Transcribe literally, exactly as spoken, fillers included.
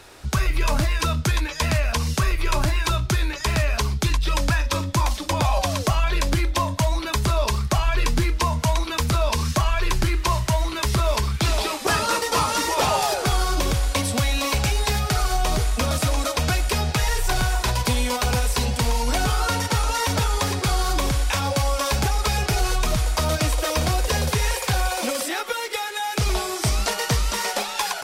Wave your hands up in the air. Wave your hands up in the air. Get your back up off the wall. Party people on the floor. Party people on the floor. Party people on the floor. Get your back up off the wall. It's Willy in your room. No es duro pe cabeza. Activa la cintura. Ahora todo el mundo. Hoy estamos de fiesta. No se apaga la luz.